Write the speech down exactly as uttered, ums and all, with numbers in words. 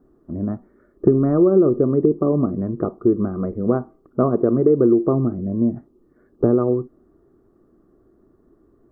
เนี่ยนะถึงแม้ว่าเราจะไม่ได้เป้าหมายนั้นกลับคืนมาหมายถึงว่าเราอาจจะไม่ได้บรรลุเป้าหมายนั้นเนี่ยแต่เรา